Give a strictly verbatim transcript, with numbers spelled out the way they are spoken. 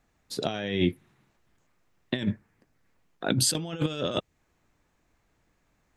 I am I'm somewhat of a